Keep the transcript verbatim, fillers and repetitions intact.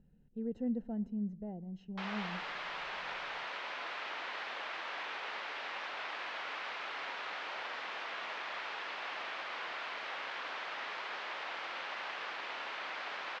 He returned to Fantine's bed, and she went in.